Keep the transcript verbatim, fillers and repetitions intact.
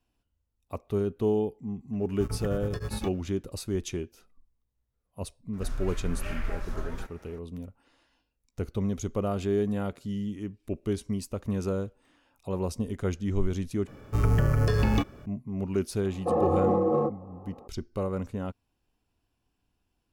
A to je to modlit se, sloužit a svědčit. A ve společenství, to je to ten čtvrtý rozměr. Tak to mně připadá, že je nějaký popis místa kněze, ale vlastně i každýho věřícího modlit se, žít s Bohem, být připraven k nějak